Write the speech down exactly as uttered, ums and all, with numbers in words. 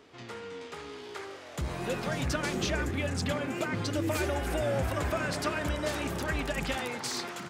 The three-time champions going back to the Final Four for the first time in nearly three decades.